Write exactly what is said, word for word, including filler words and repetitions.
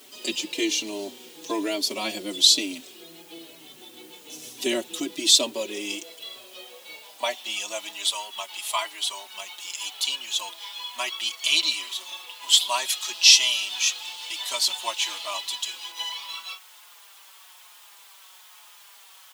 educational programs that I have ever seen, there could be somebody, might be eleven years old, might be five years old, might be eighteen years old, might be eighty years old, whose life could change because of what you're about to do.